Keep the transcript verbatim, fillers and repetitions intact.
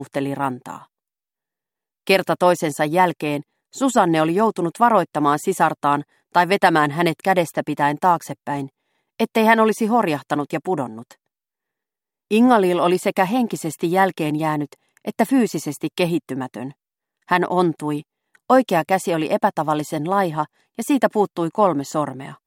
suuhteli rantaa. Kerta toisensa jälkeen Susanne oli joutunut varoittamaan sisartaan tai vetämään hänet kädestä pitäen taaksepäin, ettei hän olisi horjahtanut ja pudonnut. Ingalill oli sekä henkisesti jälkeen jäänyt että fyysisesti kehittymätön. Hän ontui, oikea käsi oli epätavallisen laiha ja siitä puuttui kolme sormea.